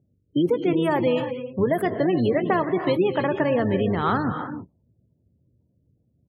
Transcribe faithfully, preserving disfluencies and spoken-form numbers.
இது தெரியாதே, உலகத்துல இரண்டாவது பெரிய கடற்கரையா மெரினா?